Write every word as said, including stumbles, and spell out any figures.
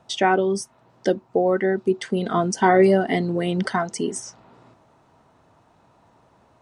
straddles the border between Ontario and Wayne counties.